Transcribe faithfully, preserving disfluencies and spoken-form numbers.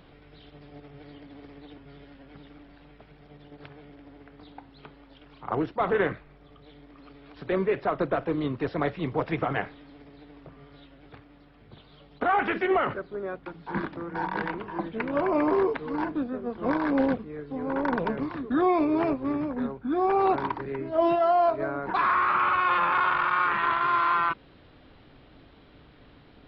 Auzi, Pavel, să te înveți altă dată minte să mai fii împotriva mea. Trageți-mă!